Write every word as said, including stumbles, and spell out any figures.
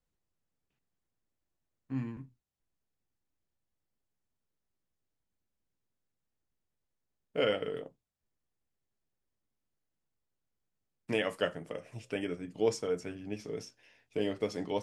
Mhm. Ja, ja, ja. Ja. Nee, auf gar keinen Fall. Ich denke, dass die Großteil tatsächlich nicht so ist. Ich denke auch, dass in